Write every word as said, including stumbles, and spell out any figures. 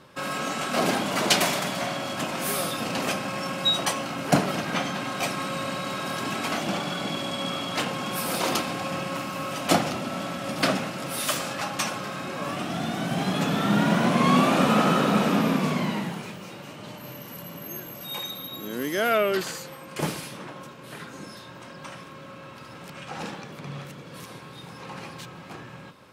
There he goes.